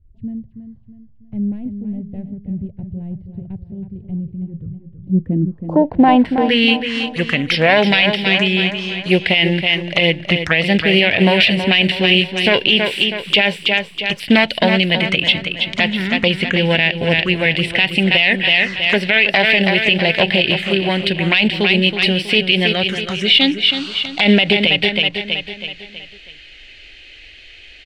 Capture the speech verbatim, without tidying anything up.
And mindfulness therefore can be applied to absolutely anything you do. You can cook mindfully, you can draw mindfully, you can uh, be present with your emotions mindfully. So it's, it's just, just, it's not only meditation. That's mm-hmm. basically what I, what we were discussing there. Because very often we think like, okay, if we want to be mindful, we need to sit in a lotus position and meditate.